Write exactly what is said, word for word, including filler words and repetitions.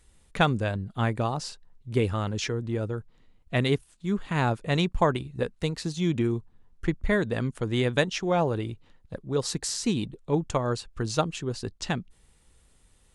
"Come then, Aigos," Gehan assured the other, "and if you have any party that thinks as you do, prepare them for the eventuality that will succeed Otar's presumptuous attempt